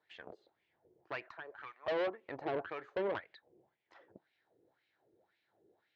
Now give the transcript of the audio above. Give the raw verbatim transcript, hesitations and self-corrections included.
like timecode mode and timecode frame rate.